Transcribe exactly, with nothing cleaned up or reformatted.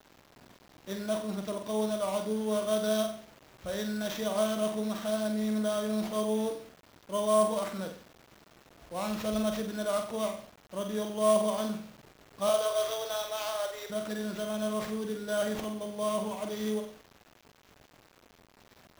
إنكم ستلقون العدو غدا فإن شعاركم حاميم لا ينصرون. رواه أحمد. وعن سلمة بن الأكوع رضي الله عنه قال غزونا مع أبي بكر زمن رسول الله صلى الله عليه وسلم